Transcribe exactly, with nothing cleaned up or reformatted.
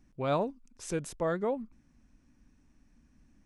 "Well?" said Spargo.